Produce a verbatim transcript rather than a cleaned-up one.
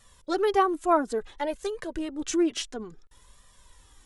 Let me down farther, and I think I'll be able to reach them.